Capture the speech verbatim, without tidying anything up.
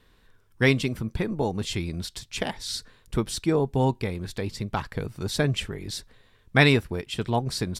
ranging from pinball machines to chess to obscure board games dating back over the centuries, many of which had long since